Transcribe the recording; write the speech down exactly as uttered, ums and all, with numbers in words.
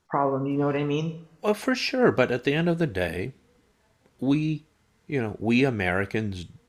problem. You know what I mean? Well, for sure, but at the end of the day, we, you know, we Americans